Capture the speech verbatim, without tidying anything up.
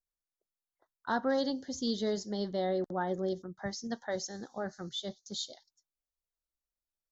Operating procedures may vary widely from person to person or from shift to shift.